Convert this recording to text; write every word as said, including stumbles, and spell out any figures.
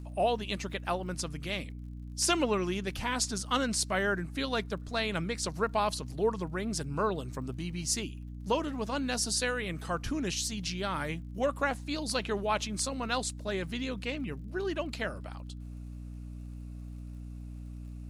all the intricate elements of the game. Similarly, the cast is uninspired and feel like they're playing a mix of ripoffs of Lord of the Rings and Merlin from the B B C. Loaded with unnecessary and cartoonish C G I, Warcraft feels like you're watching someone else play a video game you really don't care about.